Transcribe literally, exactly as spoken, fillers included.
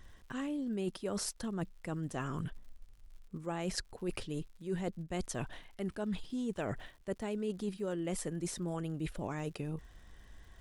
I'll make your stomach come down. Rise quickly, you had better, and come hither, that I may give you a lesson this morning before I go.